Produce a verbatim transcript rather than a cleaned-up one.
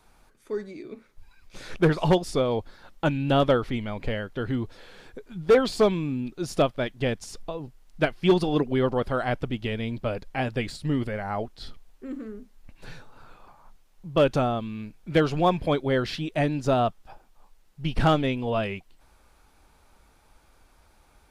For you. There's also another female character who, there's some stuff that gets, uh, that feels a little weird with her at the beginning, but as they smooth it out. Mm-hmm. But, um, there's one point where she ends up becoming, like,